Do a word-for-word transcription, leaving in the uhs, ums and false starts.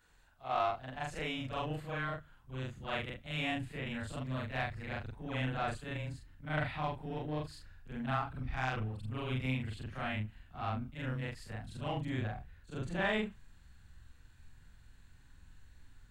uh, an S A E double flare with like an A N fitting or something like that, because they got the cool anodized fittings. No matter how cool it looks, they're not compatible. It's really dangerous to try and um, intermix them, so don't do that. So today,